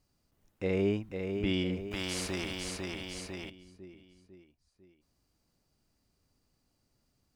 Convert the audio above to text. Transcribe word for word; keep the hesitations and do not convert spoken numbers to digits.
A, A, B, C, C, C, C, C.